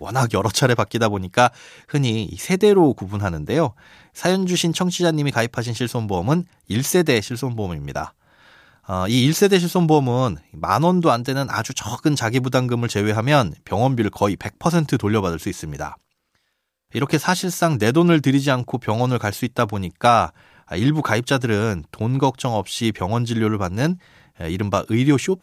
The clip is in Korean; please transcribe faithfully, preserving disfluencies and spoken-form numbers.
워낙 여러 차례 바뀌다 보니까 흔히 세대로 구분하는데요. 사연 주신 청취자님이 가입하신 실손보험은 일 세대 실손보험입니다. 어, 이 일 세대 실손보험은 만 원도 안 되는 아주 적은 자기부담금을 제외하면 병원비를 거의 백 퍼센트 돌려받을 수 있습니다. 이렇게 사실상 내 돈을 들이지 않고 병원을 갈 수 있다 보니까 일부 가입자들은 돈 걱정 없이 병원 진료를 받는 이른바 의료 쇼,